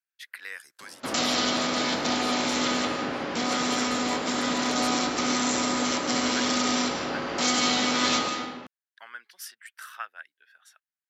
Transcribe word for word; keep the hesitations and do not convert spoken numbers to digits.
clair et positif. En même temps, c'est du travail de faire ça.